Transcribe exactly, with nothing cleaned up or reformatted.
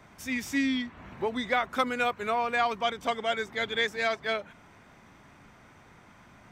C C, what we got coming up and all that. I was about to talk about this schedule. They say, uh,